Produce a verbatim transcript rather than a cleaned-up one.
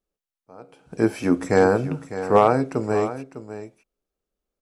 But if you can, if you can try to make, try to make